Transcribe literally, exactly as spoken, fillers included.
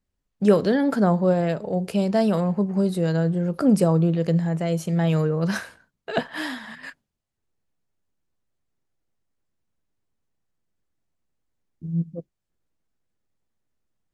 有的人可能会 OK，但有人会不会觉得就是更焦虑的跟他在一起慢悠悠的？嗯